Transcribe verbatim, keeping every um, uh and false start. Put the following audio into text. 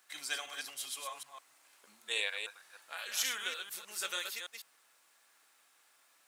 Que vous allez en prison ce soir? Merde. Ah, Jules, vous nous avez inquiétés.